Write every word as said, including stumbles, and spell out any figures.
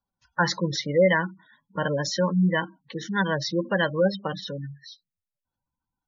Es considera per la seva mida que és una relació per a dues persones.